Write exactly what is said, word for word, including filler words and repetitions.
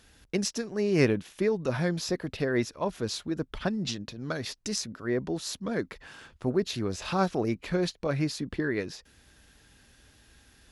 Instantly it had filled the Home Secretary's office with a pungent and most disagreeable smoke, for which he was heartily cursed by his superiors.